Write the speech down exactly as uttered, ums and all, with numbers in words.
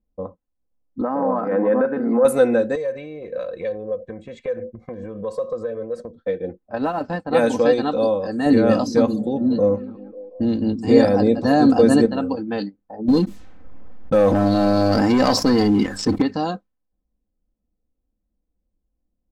آه. لا هو آه، يعني إعداد دلوقتي. الموازنة النقدية دي آه، يعني ما بتمشيش كده مش بالبساطة زي ما الناس متخيلين. لا لا، فيها فيها تنبؤ، فيها شوية تنبؤ اه مالي هي فيها اصلا. فيها خطوط اه م- م- هي فيها يعني ايه اداه تخطيط اداه كويس جدا. للتنبؤ المالي، فاهمني؟ اه فهي اصلا يعني فكرتها